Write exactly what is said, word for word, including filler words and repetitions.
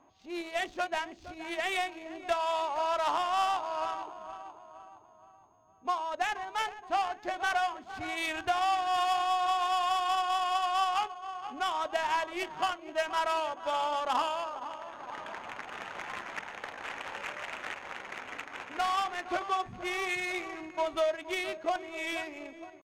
شیعه شدن شیعه این دارها، مادر من تا که مرا شیر داد ناد علی خوانده مرا بارها. نام تو گفتیم بزرگی کنیم،